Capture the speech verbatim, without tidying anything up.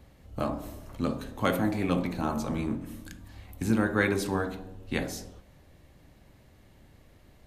Well, look, quite frankly, lovely cons, I mean, is it our greatest work? Yes.